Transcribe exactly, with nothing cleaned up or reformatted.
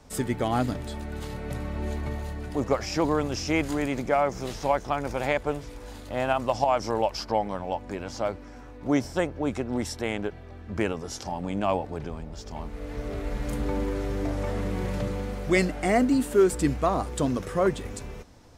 Pacific Island. We've got sugar in the shed ready to go for the cyclone if it happens, and um, the hives are a lot stronger and a lot better, so we think we can withstand it better this time. We know what we're doing this time. When Andy first embarked on the project,